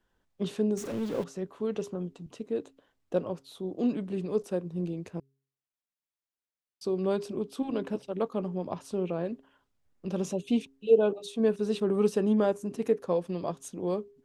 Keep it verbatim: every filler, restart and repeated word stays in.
Ich finde es eigentlich auch sehr cool, dass man mit dem Ticket dann auch zu unüblichen Uhrzeiten hingehen kann. So um neunzehn Uhr zu und dann kannst du halt locker nochmal um achtzehn Uhr rein. Und dann ist halt viel, viel jeder, das ist viel mehr für sich, weil du würdest ja niemals ein Ticket kaufen um achtzehn Uhr.